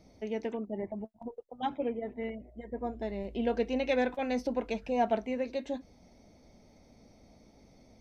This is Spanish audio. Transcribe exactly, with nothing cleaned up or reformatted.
Ya te contaré, tampoco un poco más, pero ya te, ya te contaré. Y lo que tiene que ver con esto, porque es que a partir del quechua